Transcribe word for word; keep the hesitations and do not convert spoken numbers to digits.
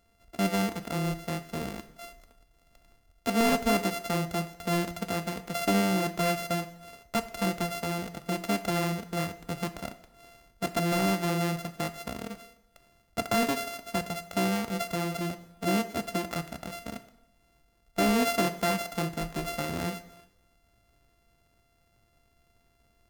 even if only peripherally. The neurologic scientists linked together the seemingly baseless, ex-tempo form of nuclear mass vehicle with the more romance of that form. The artists focused care and strategy ruthlessly effortlessly. Their use of the fast tempo beat their life.